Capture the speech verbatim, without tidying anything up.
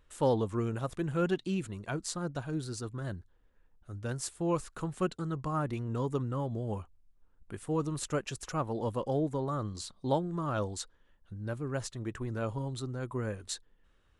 Fall of ruin hath been heard at evening outside the houses of men, and thenceforth comfort and abiding know them no more. Before them stretcheth travel over all the lands, long miles, and never resting between their homes and their graves.